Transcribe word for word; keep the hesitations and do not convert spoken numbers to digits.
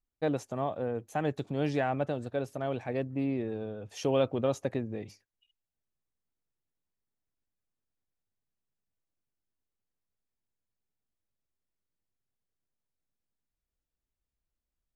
الاصطناعي بتستعمل التكنولوجيا عامة والذكاء الاصطناعي والحاجات دي آه، في شغلك ودراستك ازاي؟